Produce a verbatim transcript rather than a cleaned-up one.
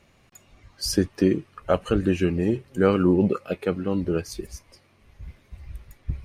C'était, après le déjeuner, l'heure lourde, accablante de la sieste.